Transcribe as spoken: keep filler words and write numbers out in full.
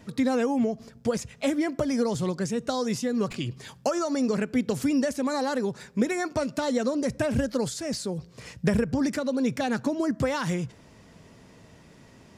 cortina de humo, pues es bien peligroso lo que se ha estado diciendo aquí. Hoy domingo, repito, fin de semana largo, miren en pantalla dónde está el retroceso de República Dominicana, cómo el peaje